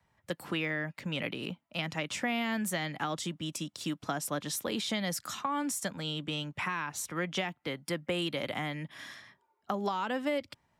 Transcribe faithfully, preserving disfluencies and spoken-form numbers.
the queer community. Anti-trans and L G B T Q plus legislation is constantly being passed, rejected, debated, and a lot of it